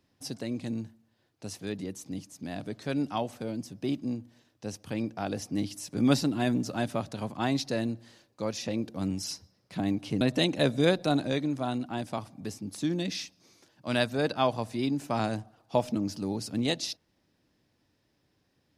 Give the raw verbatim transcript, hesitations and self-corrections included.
zu denken, das wird jetzt nichts mehr. Wir können aufhören zu beten, das bringt alles nichts. Wir müssen uns einfach darauf einstellen, Gott schenkt uns kein Kind. Und ich denke, er wird dann irgendwann einfach ein bisschen zynisch und er wird auch auf jeden Fall hoffnungslos. Und jetzt